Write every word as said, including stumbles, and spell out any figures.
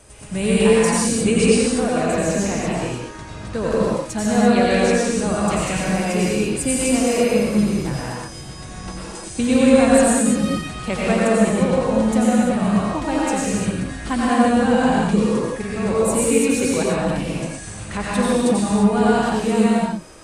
매일 아침 네 시부터 여섯 시까지 또 저녁 여덟 시부터 작정까지 세 차례 공입니다. 비오의 방송은 객관적이고 공정하며 포괄적인 한반도와 안보 그리고 세계 소식과 함께 각종 정보와 교양,